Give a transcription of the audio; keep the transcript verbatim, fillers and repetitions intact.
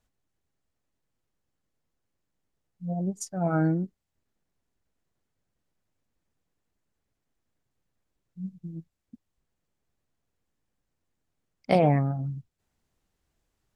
Olha só, hein? Uhum. É,